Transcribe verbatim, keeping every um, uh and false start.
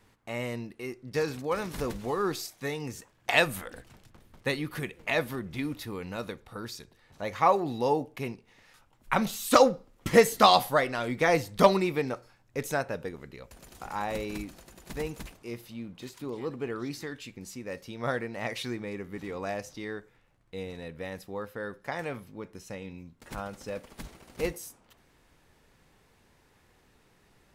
and it does one of the worst things ever that you could ever do to another person. Like, how low can... I'm so pissed off right now. You guys don't even know. It's not that big of a deal. I think if you just do a little bit of research, you can see that Team Harden actually made a video last year in Advanced Warfare, kind of with the same concept. It's